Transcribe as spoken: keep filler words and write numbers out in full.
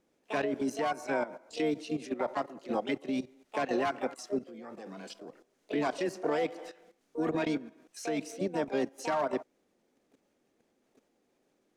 care vizează cei cinci virgulă patru kilometri care leagă Sfântul Ion de Mănăștur. Prin acest proiect urmărim să extindem rețeaua de